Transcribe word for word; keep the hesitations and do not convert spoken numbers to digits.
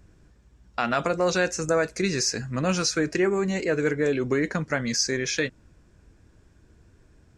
Она продолжает создавать кризисы, мноня свои требования и отвергая любые компромиссы и решения.